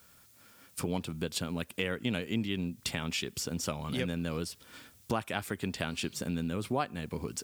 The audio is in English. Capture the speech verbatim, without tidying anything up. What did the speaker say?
for want of a better term, like air, you know, Indian townships and so on. Yep. And then there was black African townships, and then there was white neighborhoods.